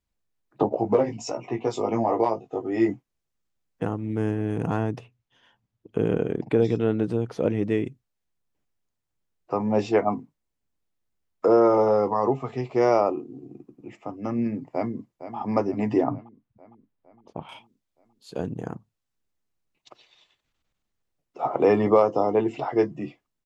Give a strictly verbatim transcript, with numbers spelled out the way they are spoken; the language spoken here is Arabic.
طب خد بالك انت سألت كده سؤالين ورا بعض، طب ايه؟ يا عم عادي. آه، كده كده انا اديتك سؤال هدية. طب ماشي يا عم. آه معروفة كده كده. الفنان فاهم فاهم محمد هنيدي يا عم. صح. اسألني يا عم. تعالى لي بقى، تعالى لي في الحاجات دي.